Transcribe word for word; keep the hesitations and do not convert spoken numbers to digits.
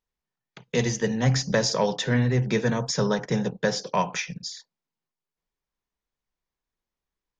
It is the next best alternative given up selecting the best options.